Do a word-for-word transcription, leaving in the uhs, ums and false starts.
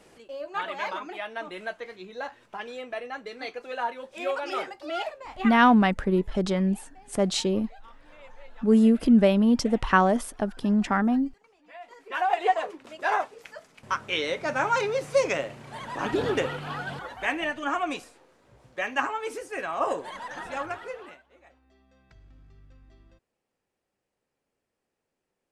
ඒ වුණාට මම කියන්නම් දෙන්නත් එක ගිහිල්ලා තනියෙන් බැරි නම් දෙන්න එකතු වෙලා හරි ඔක් කියව ගන්නවා. Now, my pretty pigeons, said she, will you convey me to the palace of King Charming? යනවා එළියට. යනවා. ඒක තමයි මිස් එක. වඩින්න. බැන්නේ නැතුනහම මිස්. බැන්දහම මිස් වෙනවා. ඔව්. සියවුලක් වෙන්නේ.